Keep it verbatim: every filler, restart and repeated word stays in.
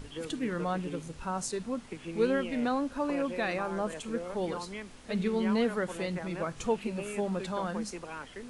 To be reminded of the past, Edward, whether it be melancholy or gay, I love to recall it, and you will never offend me by talking of former times.